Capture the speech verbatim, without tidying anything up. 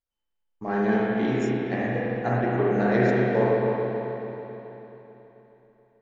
minorities, and unrecognized work.